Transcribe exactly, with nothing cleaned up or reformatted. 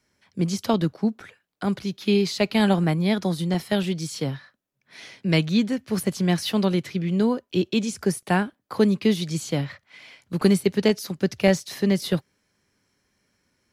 mais d'histoires de couple, impliqués chacun à leur manière dans une affaire judiciaire. Ma guide pour cette immersion dans les tribunaux est Edith Costa, chroniqueuse judiciaire. Vous connaissez peut-être son podcast Fenêtre sur